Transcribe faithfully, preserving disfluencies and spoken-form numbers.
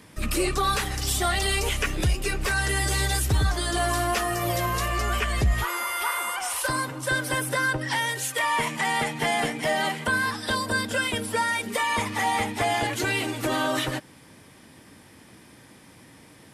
You keep on shining, make it brighter than a spotlight. Sometimes I stop and stare, follow my dreams like that. Dream glow.